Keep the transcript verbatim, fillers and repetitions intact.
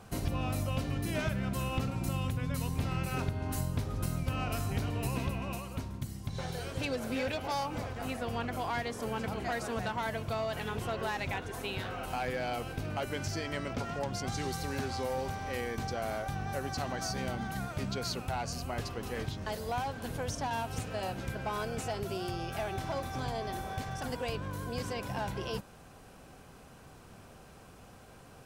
He was beautiful. He's a wonderful artist, a wonderful person with a heart of gold, and I'm so glad I got to see him. I, uh, I've been seeing him and perform since he was three years old, and uh, every time I see him, he just surpasses my expectations. I love the first halves, the, the Bonds and the Aaron Copland, and some of the great music of the eighties.